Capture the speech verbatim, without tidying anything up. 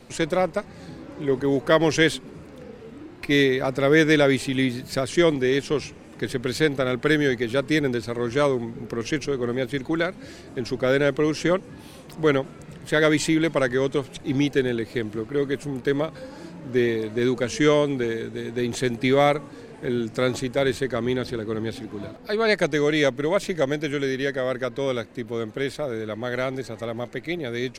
Se trata, lo que buscamos es que a través de la visibilización de esos que se presentan al premio y que ya tienen desarrollado un proceso de economía circular en su cadena de producción, bueno, se haga visible para que otros imiten el ejemplo. Creo que es un tema de, de educación, de, de, de incentivar el transitar ese camino hacia la economía circular. Hay varias categorías, pero básicamente yo le diría que abarca todos los tipos de empresas, desde las más grandes hasta las más pequeñas. De hecho,